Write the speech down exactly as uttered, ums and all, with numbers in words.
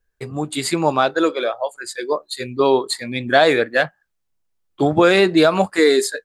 es muchísimo más de lo que le vas a ofrecer co- siendo, siendo InDriver, ¿ya? Tú puedes, digamos que sa-